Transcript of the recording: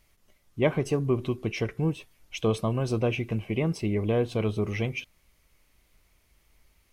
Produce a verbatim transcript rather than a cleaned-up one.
Я хотел бы тут подчеркнуть, что основной задачей Конференции являются разоруженческие